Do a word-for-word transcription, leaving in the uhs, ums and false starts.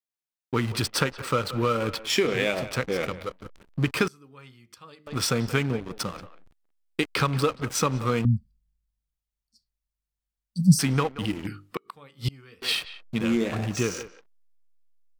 where you just take the first word. Sure, yeah. The text yeah. comes up. Because of the way you type the same thing all the time, it comes up with something, see, not you, but quite you-ish, you know, yes. when you do it.